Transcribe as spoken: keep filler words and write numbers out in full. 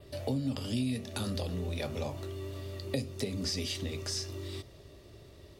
Und redet an der neue Block. Et denkt sich nix.